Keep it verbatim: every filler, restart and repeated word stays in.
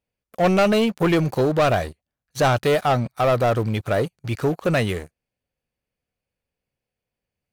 अन्नानै भल्युमखौ बाराय जाहाथे आं आलादा रुमनिफ्राय बिखौ खोनायो।